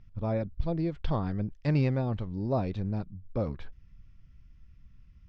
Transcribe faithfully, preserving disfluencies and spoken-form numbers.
but I had plenty of time and any amount of light in that boat.